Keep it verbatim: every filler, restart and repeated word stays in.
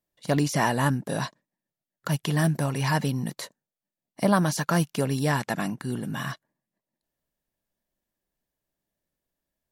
ja lisää lämpöä. Kaikki lämpö oli hävinnyt. Elämässä kaikki oli jäätävän kylmää.